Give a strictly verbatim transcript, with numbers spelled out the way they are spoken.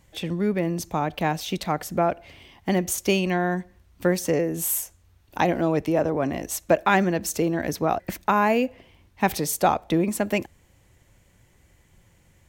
In Rubin's podcast, she talks about an abstainer versus, I don't know what the other one is, but I'm an abstainer as well. If I have to stop doing something,